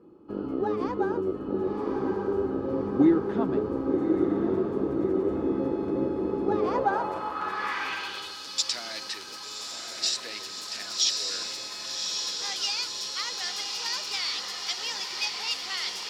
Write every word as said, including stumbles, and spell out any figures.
Wherever. We're coming. Wherever. It's tied to the stake in the town square. Oh yeah? I run with Twelve Gang, and we only commit hate crimes.